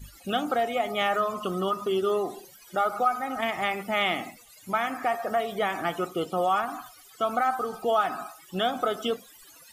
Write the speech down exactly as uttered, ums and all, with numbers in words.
nâng bè ria nhà rong chùm nôn pì ru đòi quan nâng ai an thà bán cắt cái đây dạng ai chốt tuyệt thoá xóm ra pru quan nâng bè chụp